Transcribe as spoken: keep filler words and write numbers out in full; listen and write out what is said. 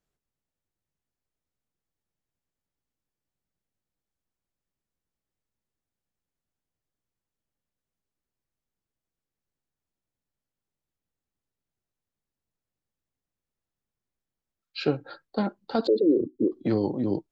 是，但他最近有有有有